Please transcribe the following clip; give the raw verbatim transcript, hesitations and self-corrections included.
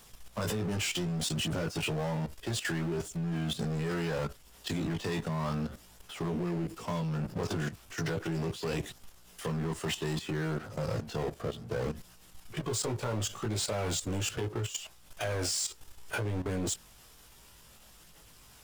I think it'd be interesting, since you've had such a long history with news in the area, to get your take on sort of where we've come and what the trajectory looks like from your first days here uh, until present day. People sometimes criticize newspapers as having been